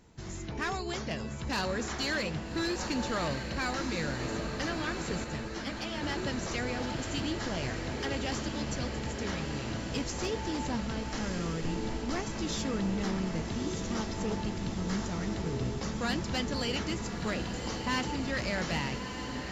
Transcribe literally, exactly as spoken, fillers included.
power windows, power steering, cruise control, power mirrors, an alarm system, an A M F M stereo with a C D player, an adjustable tilt steering wheel. If safety is a high priority, rest assured knowing that these top safety components are included: front ventilated disc brakes, passenger airbag,